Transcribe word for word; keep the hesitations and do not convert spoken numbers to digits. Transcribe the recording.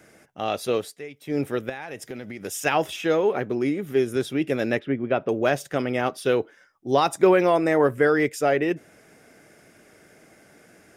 Uh, so stay tuned for that. It's going to be the South show, I believe, is this week. And then next week we got the West coming out. So lots going on there. We're very excited.